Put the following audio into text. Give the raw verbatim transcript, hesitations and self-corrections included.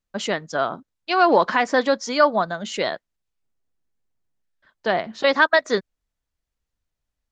选择，因为我开车就只有我能选，对，所以他们只